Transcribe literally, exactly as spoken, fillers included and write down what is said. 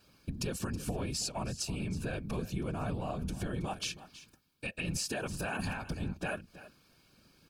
different voice on a team that both you and I loved very much. Instead of that happening, that